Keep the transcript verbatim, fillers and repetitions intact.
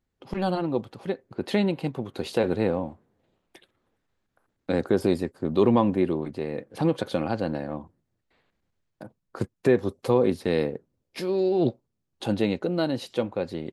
훈련하는 것부터, 후레, 그 트레이닝 캠프부터 시작을 해요. 네, 그래서 이제 그 노르망디로 이제 상륙 작전을 하잖아요. 그때부터 이제 쭉 전쟁이 끝나는 시점까지